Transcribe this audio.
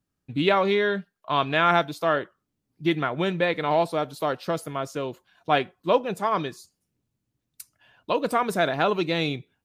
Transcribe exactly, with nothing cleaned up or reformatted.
be out here. Um, now I have to start getting my win back, and I also have to start trusting myself. Like Logan Thomas, Logan Thomas had a hell of a game